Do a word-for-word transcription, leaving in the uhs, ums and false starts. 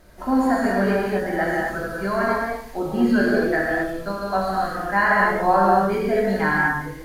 Consapevolezza della situazione o disorientamento possono giocare un ruolo determinante